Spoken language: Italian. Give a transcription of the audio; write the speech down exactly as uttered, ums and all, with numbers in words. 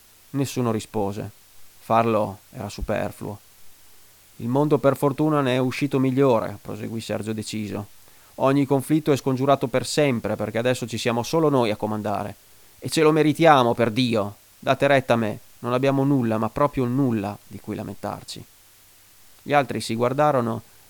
Nessuno rispose. Farlo era superfluo. Il mondo per fortuna ne è uscito migliore, proseguì Sergio deciso. Ogni conflitto è scongiurato per sempre, perché adesso ci siamo solo noi a comandare. E ce lo meritiamo, per Dio! Date retta a me, non abbiamo nulla, ma proprio nulla di cui lamentarci. Gli altri si guardarono